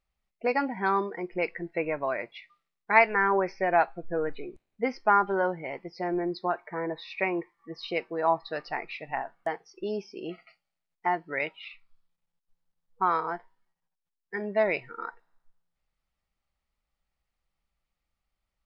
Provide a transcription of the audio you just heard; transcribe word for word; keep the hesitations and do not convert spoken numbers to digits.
Click on the helm and click Configure Voyage. Right now we're set up for pillaging. This bar below here determines what kind of strength the ship we auto attack should have. That's easy, average, hard, and very hard.